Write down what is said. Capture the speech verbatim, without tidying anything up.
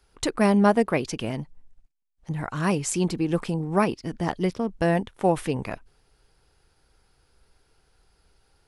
to Grandmother Great again, and her eyes seemed to be looking right at that little burnt forefinger.